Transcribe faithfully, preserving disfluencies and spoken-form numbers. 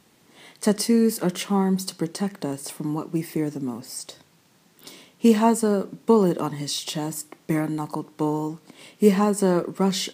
Tattoos are charms to protect us from what we fear the most. He has a bullet on his chest, bare-knuckled bull. He has a rush